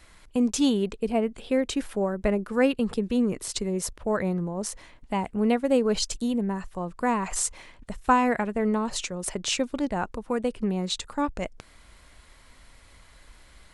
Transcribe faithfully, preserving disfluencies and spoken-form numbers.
Indeed, it had heretofore been a great inconvenience to those poor animals that, whenever they wished to eat a mouthful of grass, the fire out of their nostrils had shriveled it up before they could manage to crop it.